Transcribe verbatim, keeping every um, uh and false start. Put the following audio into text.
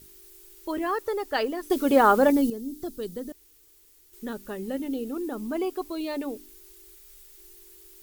పురాతన కైలాసగుడి ఆవరణ ఎంత పెద్దదో నా కళ్ళను నేను నమ్మలేకపోయాను.